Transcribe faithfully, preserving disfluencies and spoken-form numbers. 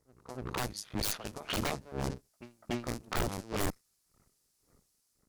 końcu swojego przygody i kontynuacji